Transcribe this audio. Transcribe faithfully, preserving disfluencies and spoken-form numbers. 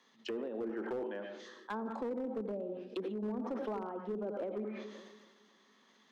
Jaylene, what is your quote now? Um, quote of the day: if you want to fly, give up every...